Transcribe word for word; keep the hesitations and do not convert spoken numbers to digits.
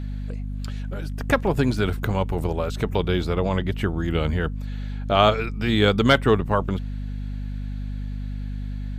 A couple of things that have come up over the last couple of days that I want to get your read on here. Uh, the uh, the Metro Department